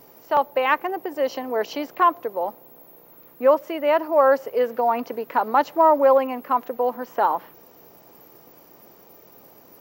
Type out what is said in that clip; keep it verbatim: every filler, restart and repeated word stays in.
yourself back in the position where she's comfortable, you'll see that horse is going to become much more willing and comfortable herself.